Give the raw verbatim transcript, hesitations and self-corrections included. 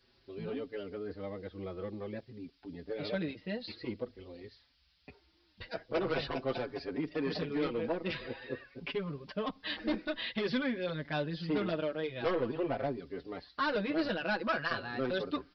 No digo ¿No? yo que el alcalde de Salamanca es un ladrón, no le hace ni puñetera. ¿Eso le dices? Sí, porque lo es. Bueno, que son cosas que se dicen en el sentido del humor. Qué bruto. Eso lo dice el alcalde, es sí. un ladrón, oiga. No, lo digo en la radio, que es más... Ah, lo dices bueno, en la radio. Bueno, nada. No, entonces no tú,